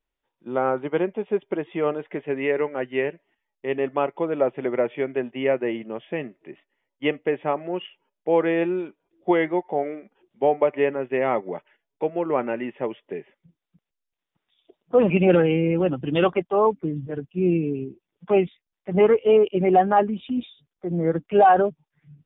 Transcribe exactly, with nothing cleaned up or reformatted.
las diferentes expresiones que se dieron ayer en el marco de la celebración del Día de Inocentes. Y empezamos por el juego con bombas llenas de agua. ¿Cómo lo analiza usted? Bueno, ingeniero, eh, bueno, primero que todo, pues ver que, pues, tener eh, en el análisis, tener claro